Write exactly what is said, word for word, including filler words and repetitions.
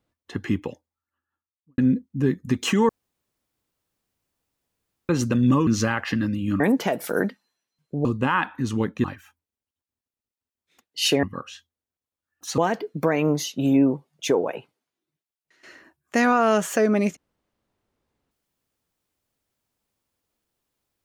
to people. And the, the cure is the most transaction in the universe. In Tedford. Well, that is what gives life. Sharon, so, what brings you joy? There are so many things.